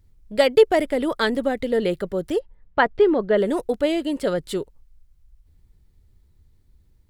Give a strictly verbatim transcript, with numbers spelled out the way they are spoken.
గడ్డి పరకలు అందుబాటులో లేకపోతే, పత్తి మొగ్గలను ఉపయోగించవచ్చు.